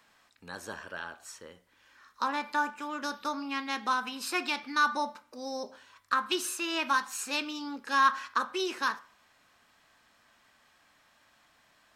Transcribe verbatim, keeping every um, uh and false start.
na zahrádce. Ale taťuldo, to mě nebaví sedět na bobku a vysévat semínka a píchat.